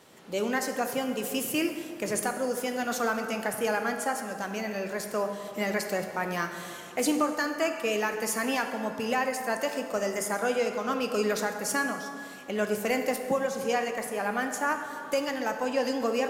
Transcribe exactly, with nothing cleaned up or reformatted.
de una situación difícil que se está produciendo no solamente en Castilla-La Mancha, sino también en el resto, en el resto de España. Es importante que la artesanía, como pilar estratégico del desarrollo económico, y los artesanos en los diferentes pueblos y ciudades de Castilla-La Mancha tengan el apoyo de un gobierno